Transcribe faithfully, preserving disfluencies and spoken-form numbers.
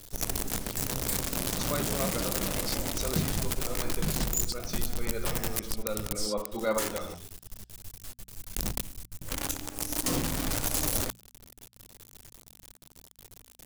Spice hakata selles suhtes, ma ei tea, frantsiisipõhine tarbimismudel nõuab tugevaid ja